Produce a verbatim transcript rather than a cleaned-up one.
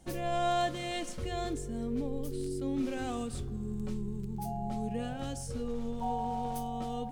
Descansamos sombra oscura sobre